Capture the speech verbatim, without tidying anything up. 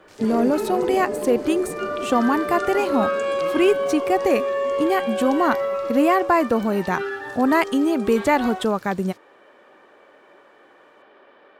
ᱞᱚᱞᱚᱥᱚᱝ ᱨᱮᱭᱟᱜ ᱥᱮᱴᱤᱝᱥ ᱥᱚᱢᱟᱱ ᱠᱟᱛᱮ ᱨᱮᱦᱚᱸ ᱯᱷᱨᱤᱡᱽ ᱪᱤᱠᱟᱹᱛᱮ ᱤᱧᱟᱹᱜ ᱡᱚᱢᱟᱜ ᱨᱮᱭᱟᱲ ᱵᱟᱭ ᱫᱚᱦᱚᱭᱮᱫᱟ ᱚᱱᱟ ᱤᱧᱮ ᱵᱮᱡᱟᱨ ᱦᱚᱪᱚ ᱟᱠᱟᱫᱤᱧᱟ ᱾